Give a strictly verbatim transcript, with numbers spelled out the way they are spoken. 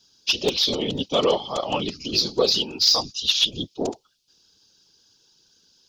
Fidel se réunit alors en l'église voisine Santi Filippo.